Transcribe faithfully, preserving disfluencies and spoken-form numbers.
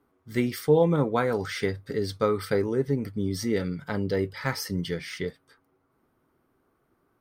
The former whale ship is both a living museum and a passenger ship.